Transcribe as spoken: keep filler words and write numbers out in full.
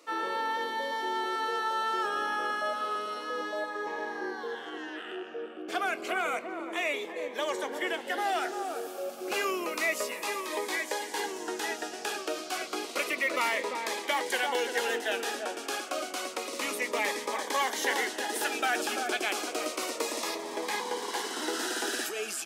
Come on, come on. Hey, lovers of freedom, come on. New nation. New nation. Presented by Doctor Amol Kivlekar. Music by Rock Shahid Sambhaji Bhagat.